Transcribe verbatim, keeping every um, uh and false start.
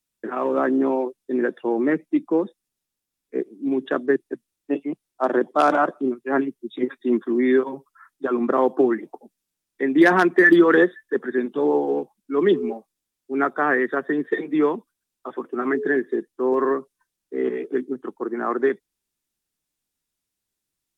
generado daños en electrodomésticos, eh, muchas veces vienen a reparar y nos dejan inclusive sin fluido de alumbrado público. En días anteriores se presentó lo mismo. Una caja de esas se incendió, afortunadamente en el sector, eh, el, nuestro coordinador de